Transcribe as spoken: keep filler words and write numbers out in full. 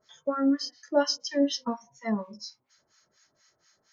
Forms clusters of cells.